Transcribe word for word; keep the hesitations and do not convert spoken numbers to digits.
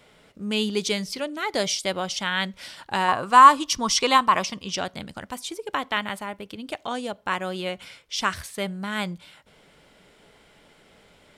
میل جنسی رو نداشته باشن و هیچ مشکلی هم براشون ایجاد نمیکنه. پس چیزی که باید در نظر بگیرین که آیا برای شخص من